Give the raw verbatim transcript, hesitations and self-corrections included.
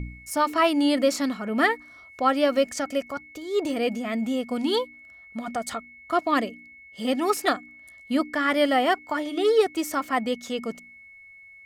सफाई निर्देशनहरूमा पर्यवेक्षकले कति धेरै ध्यान दिएको नि! म त छक्क परेँ। हेर्नुहोस् न, यो कार्यालय कहिल्यै यति सफा देखिएको